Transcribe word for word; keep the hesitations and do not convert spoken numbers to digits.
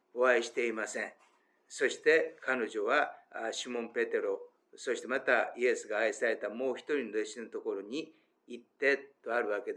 お会いしていません。そして彼女はシモン・ペテロ、そしてまたイエスが愛されたもう一人の弟子のところに行ってとあるわけ